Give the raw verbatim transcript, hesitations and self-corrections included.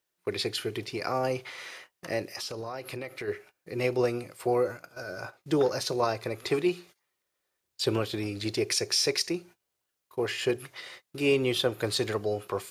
forty-six fifty Ti, and S L I connector, enabling for uh, dual S L I connectivity, similar to the G T X six sixty. Of course, should gain you some considerable performance.